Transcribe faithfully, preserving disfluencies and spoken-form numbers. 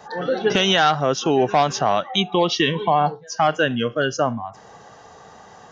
天涯何处无芳草，一朵鲜花插在牛粪上马。